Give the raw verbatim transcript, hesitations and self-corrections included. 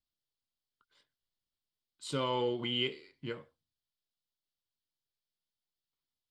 So we, you know,